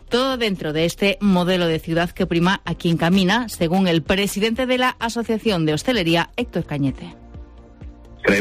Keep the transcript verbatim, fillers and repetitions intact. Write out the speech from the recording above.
Todo dentro de este modelo de ciudad que prima a quien camina, según el presidente de la Asociación de Hostelería, Héctor Cañete.